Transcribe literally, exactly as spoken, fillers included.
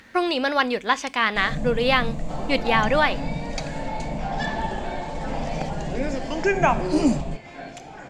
พรุ่งนี้มันวันหยุดราชการนะรู้หรือยังหยุดยาวด้วยต้องขึ้นดอก